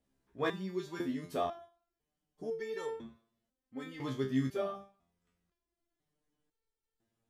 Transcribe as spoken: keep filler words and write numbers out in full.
when he was with Utah? Who beat him when he was with Utah?